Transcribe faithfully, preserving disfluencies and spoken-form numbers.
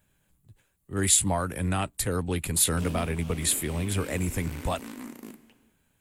very smart and not terribly concerned about anybody's feelings or anything but